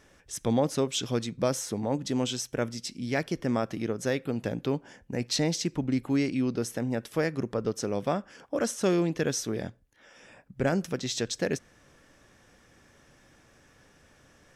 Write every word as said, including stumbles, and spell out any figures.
Z pomocą przychodzi BuzzSumo, gdzie możesz sprawdzić, jakie tematy i rodzaje kontentu najczęściej publikuje i udostępnia Twoja grupa docelowa oraz co ją interesuje. Brand dwadzieścia cztery